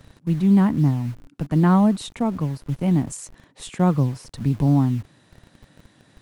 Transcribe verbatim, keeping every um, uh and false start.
We do not know, but the knowledge struggles within us, struggles to be born.